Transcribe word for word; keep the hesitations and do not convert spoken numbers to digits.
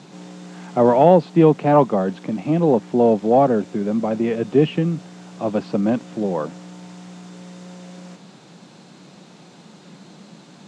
Our all-steel cattle guards can handle a flow of water through them by the addition of a cement floor.